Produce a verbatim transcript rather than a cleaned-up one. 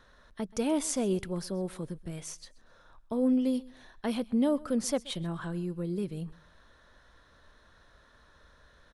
I dare say it was all for the best, only I had no conception of how you were living.